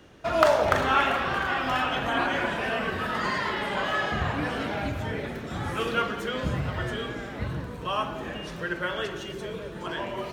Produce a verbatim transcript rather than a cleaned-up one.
Still number two, number two. Block. Ready to penalty, machine two, one in.